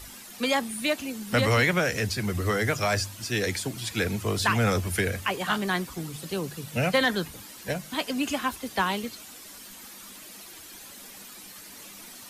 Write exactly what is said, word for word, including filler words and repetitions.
Men jeg er virkelig, virkelig... Man behøver ikke at være anti, man behøver ikke at rejse til eksotiske lande for at sige, man er på ferie. Nej, jeg har min egen kugle, så det er okay. Ja. Den er blevet brugt. Ja. Jeg har virkelig haft det dejligt.